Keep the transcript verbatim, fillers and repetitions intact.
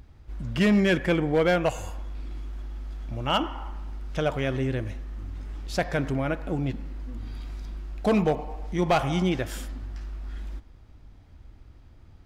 génneel kël bu boobee ndox mu naan ca la ko yàlla yërëme sakkantuma nag aw nit kon boog yu baax yi ñuy def